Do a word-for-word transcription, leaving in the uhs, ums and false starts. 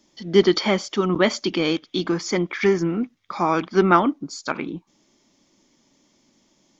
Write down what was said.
did a test to investigate egocentrism called the Mountain Study.